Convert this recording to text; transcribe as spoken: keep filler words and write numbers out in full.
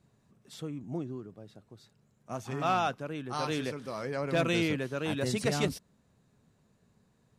Soy muy duro para esas cosas. Ah, ¿sí? Ah, terrible, ah, terrible. Se soltó. Ahora terrible, terrible. Atención. Así que sí es...